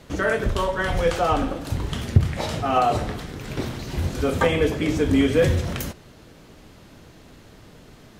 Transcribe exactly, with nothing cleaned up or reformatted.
Started the program with um, uh, the famous piece of music.